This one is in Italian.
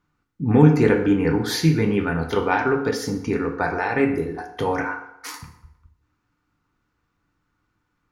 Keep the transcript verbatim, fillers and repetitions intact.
Molti rabbini russi venivano a trovarlo per sentirlo parlare della Torah.